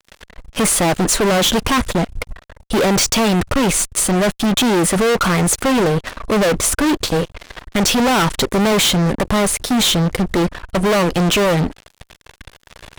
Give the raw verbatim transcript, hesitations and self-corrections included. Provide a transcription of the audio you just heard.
His servants were largely Catholic. He entertained priests and refugees of all kinds freely, although discreetly, and he laughed at the notion that the persecution could be of long endurance.